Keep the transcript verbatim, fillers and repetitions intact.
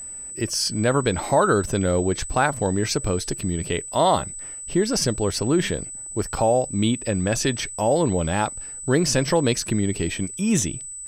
It's never been harder to know which platform you're supposed to communicate on. Here's a simpler solution. With Call, Meet, and Message all in one app, RingCentral makes communication easy.